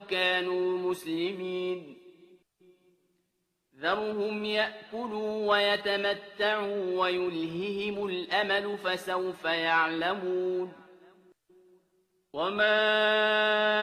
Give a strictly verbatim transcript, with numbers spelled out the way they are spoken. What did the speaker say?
كانوا مسلمين ذرهم يأكلوا ويتمتعوا ويلههم الأمل فسوف يعلمون وما